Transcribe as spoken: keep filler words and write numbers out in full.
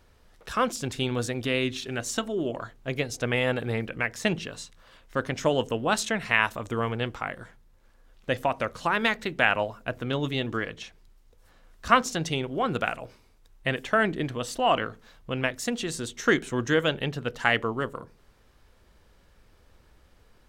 Constantine was engaged in a civil war against a man named Maxentius for control of the western half of the Roman Empire. They fought their climactic battle at the Milvian Bridge. Constantine won the battle, and it turned into a slaughter when Maxentius's troops were driven into the Tiber River.